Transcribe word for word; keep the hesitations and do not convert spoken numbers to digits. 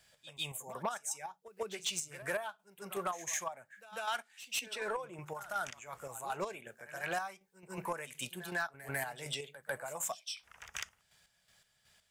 informația, o decizie grea într-una ușoară, dar și ce rol important joacă valorile pe care le ai în corectitudinea unei alegeri pe care o faci.